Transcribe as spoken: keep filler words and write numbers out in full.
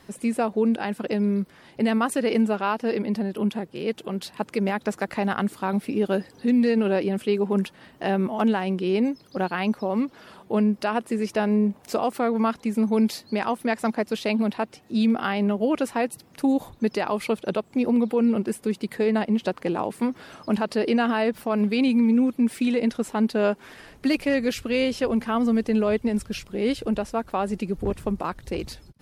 dass dieser Hund einfach im, in der Masse der Inserate im Internet untergeht und hat gemerkt, dass gar keine Anfragen für ihre Hündin oder ihren Pflegehund ähm, online gehen oder reinkommen. Und da hat sie sich dann zur Aufgabe gemacht, diesen Hund mehr Aufmerksamkeit zu schenken und hat ihm ein rotes Halstuch mit der Aufschrift Adopt Me umgebunden und ist durch die Kölner Innenstadt gelaufen und hatte innerhalb von wenigen Minuten viele interessante Blicke, Gespräche und kam so mit den Leuten ins Gespräch. Und das war quasi die Geburt vom Bark Date.